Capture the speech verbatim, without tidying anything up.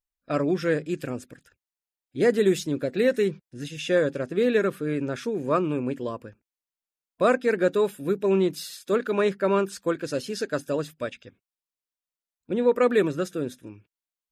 оружие и транспорт. Я делюсь с ним котлетой, защищаю от ротвейлеров и ношу в ванную мыть лапы. Паркер готов выполнить столько моих команд, сколько сосисок осталось в пачке. У него проблемы с достоинством.